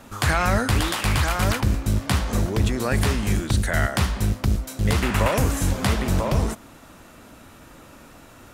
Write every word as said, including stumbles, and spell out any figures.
Car? Car? Or would you like a used car? Maybe both. Maybe both.